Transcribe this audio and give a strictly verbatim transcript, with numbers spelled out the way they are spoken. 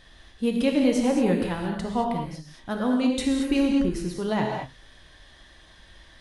He had given his heavier cannon to Hawkins, and only two field pieces were left.